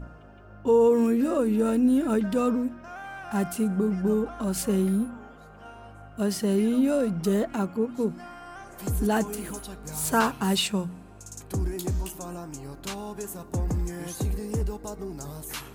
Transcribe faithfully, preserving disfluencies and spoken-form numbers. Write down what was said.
Oòrùn yóò yọ ní Ọjọ́rú àti gbogbo ọ̀sẹ̀ yìí. Ọ̀sẹ̀ yìí yóò jẹ́ àkókò láti sá aṣọ.